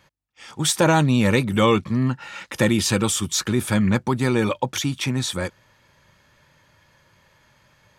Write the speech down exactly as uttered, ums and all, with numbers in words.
Ustaraný Rick Dalton, který se dosud s Cliffem nepodělil o příčiny své